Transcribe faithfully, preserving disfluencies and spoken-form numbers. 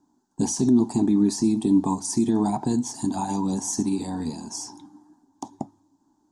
The signal can be received in both Cedar Rapids and Iowa City areas.